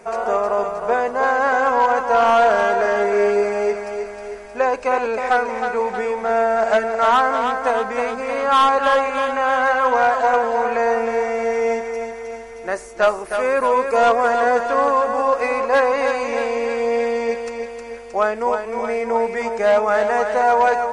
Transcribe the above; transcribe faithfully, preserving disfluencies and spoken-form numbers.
ربنا وتعاليت لك الحمد بما أنعمت به علينا وأوليت نستغفرك ونتوب إليك ونؤمن بك ونتوكل